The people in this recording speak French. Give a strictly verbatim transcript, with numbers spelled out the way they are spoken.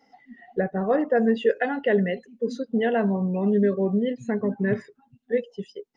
La parole est à Monsieur Alain Calmettes, pour soutenir l'amendement numéro mille cinquante-neuf rectifié.